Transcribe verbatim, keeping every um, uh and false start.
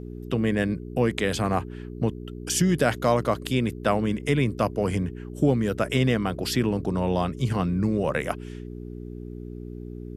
onnistuminen oikea sana, mutta syytä ehkä alkaa kiinnittää omiin elintapoihin huomiota enemmän kuin silloin, kun ollaan ihan nuoria.